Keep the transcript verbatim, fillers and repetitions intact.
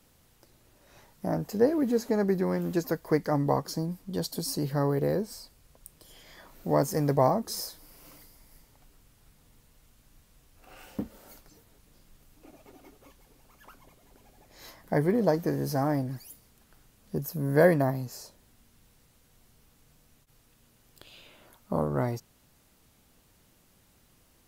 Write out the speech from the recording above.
And today we're just going to be doing just a quick unboxing just to see how it is, what's in the box. I really like the design. It's very nice. Alright.